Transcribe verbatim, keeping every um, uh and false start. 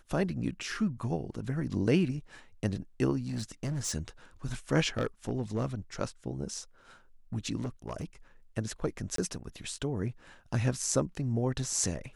finding you true gold, a very lady, and an ill-used innocent, with a fresh heart full of love and trustfulness, which you look like, and is quite consistent with your story, I have something more to say.